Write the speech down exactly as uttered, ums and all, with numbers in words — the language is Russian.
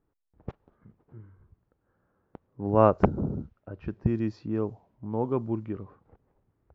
Влад, а четыре съел много бургеров?